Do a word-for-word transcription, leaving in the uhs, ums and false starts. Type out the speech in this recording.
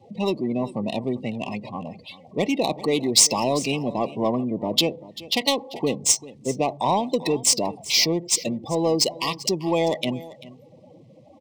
Pellegrino from Everything Iconic. Ready to upgrade your style game without blowing your budget? Check out Quince. They've got all the good stuff, shirts and polos, activewear, and